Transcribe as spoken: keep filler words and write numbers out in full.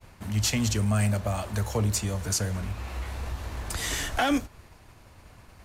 you changed your mind about the quality of the ceremony? Um.